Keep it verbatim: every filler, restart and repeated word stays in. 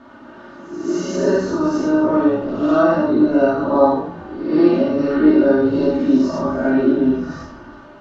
Jesus was Singaporean. Alhamdulillah. Wow. Great and a great uh, weekend feast on Friday evening.